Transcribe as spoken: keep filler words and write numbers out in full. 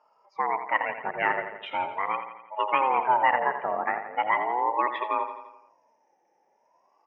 Su un territoriale di Cesare divenne governatore dell'Armenio Occidentale.